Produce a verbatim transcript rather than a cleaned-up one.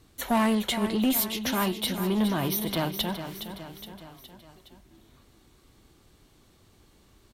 While to at least try to minimize the delta.